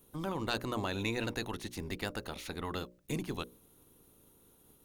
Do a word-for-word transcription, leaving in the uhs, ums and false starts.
ഞങ്ങൾ ഉണ്ടാക്കുന്ന മലിനീകരണത്തെക്കുറിച്ച് ചിന്തിക്കാത്ത കർഷകരോട് എനിക്ക്